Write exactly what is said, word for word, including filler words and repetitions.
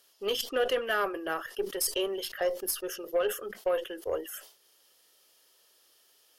Nicht nur dem Namen nach gibt es Ähnlichkeiten zwischen Wolf und Beutelwolf.